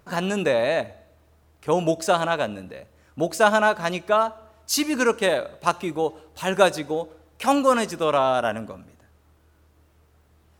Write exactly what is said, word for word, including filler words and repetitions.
갔는데 겨우 목사 하나 갔는데 목사 하나 가니까 집이 그렇게 바뀌고 밝아지고 경건해지더라라는 겁니다.